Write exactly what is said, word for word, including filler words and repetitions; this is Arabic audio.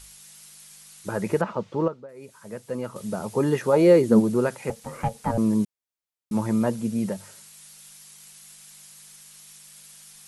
بعد كده حطوا لك بقى ايه حاجات تانية خ- بقى كل شويه يزودوا لك حته حته من مهمات جديده.